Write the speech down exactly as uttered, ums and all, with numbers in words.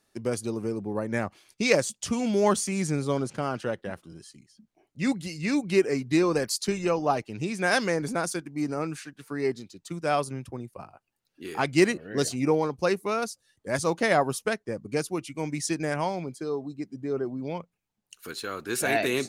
the best deal available right now. He has two more seasons on his contract after this season. You get you get a deal that's to your liking. He's not that man is not set to be an unrestricted free agent to two thousand twenty-five. Yeah, I get it. Listen, you don't want to play for us. That's okay. I respect that. But guess what? You're gonna be sitting at home until we get the deal that we want. For sure. This Facts. ain't